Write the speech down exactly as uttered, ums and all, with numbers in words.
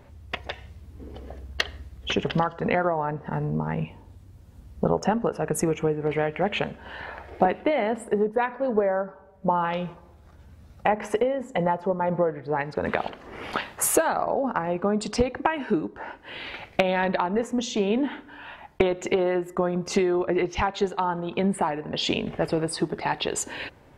Should have marked an arrow on, on my little template so I could see which way was the right direction. But this is exactly where my X is, and that's where my embroidery design is going to go. So I'm going to take my hoop, and on this machine it is going to, it attaches on the inside of the machine. That's where this hoop attaches.